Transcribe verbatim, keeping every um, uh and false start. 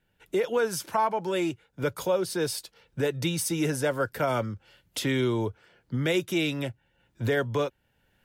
It was probably the closest that D C has ever come to making their book